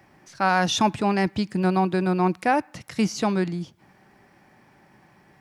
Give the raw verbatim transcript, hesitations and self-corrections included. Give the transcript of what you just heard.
Il sera champion olympique quatre-vingt-deux quatre-vingt-quatorze, Christian Meuly.